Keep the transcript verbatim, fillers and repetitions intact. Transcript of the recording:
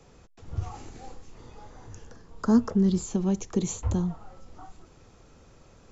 как нарисовать кристалл